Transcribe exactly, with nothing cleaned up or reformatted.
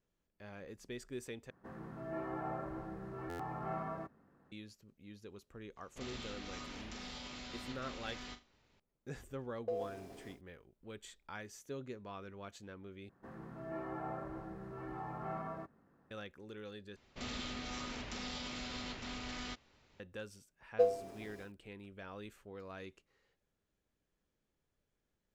Uh, it's basically the same. Te- used used it was pretty artfully done. Like, it's not like the Rogue One treatment, which I still get bothered watching that movie. It like literally just it does has weird uncanny valley for like